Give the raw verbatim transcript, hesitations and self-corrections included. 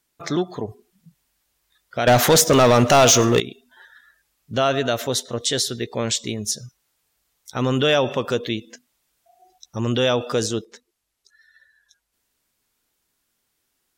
lucru care a fost în avantajul lui David a fost procesul de conștiință. Amândoi au păcătuit, amândoi au căzut.